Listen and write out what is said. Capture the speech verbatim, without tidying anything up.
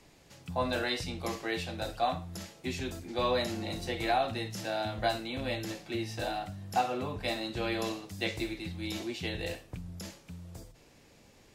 Honda Racing Corporation dot com. You should go and, and check it out. It's uh, brand new, and please uh, have a look and enjoy all the activities we, we share there.